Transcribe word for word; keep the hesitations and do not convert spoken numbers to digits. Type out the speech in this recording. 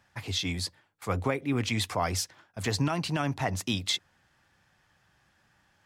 black issues for a greatly reduced price of just ninety-nine pence each.